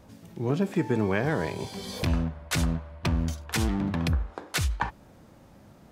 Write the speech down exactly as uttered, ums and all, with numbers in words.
What have you been wearing?